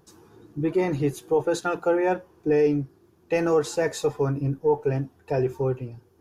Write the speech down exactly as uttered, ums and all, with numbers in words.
Began his professional career playing tenor saxophone in Oakland, California.